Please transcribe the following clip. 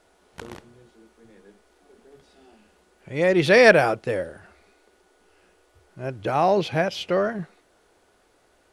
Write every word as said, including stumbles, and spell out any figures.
He had his ad out there. That Doll's hat store.